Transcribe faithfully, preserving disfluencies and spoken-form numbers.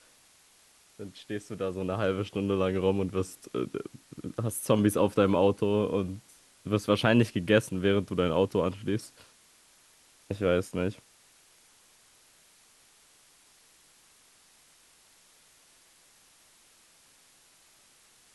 Dann stehst du da so eine halbe Stunde lang rum und wirst, äh, hast Zombies auf deinem Auto und wirst wahrscheinlich gegessen, während du dein Auto anschließt. Ich weiß nicht.